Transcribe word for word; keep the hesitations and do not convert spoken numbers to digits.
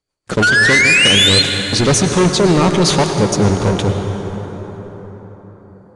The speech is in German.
Konstruktion unverändert, sodass die Produktion nahtlos fortgesetzt werden konnte.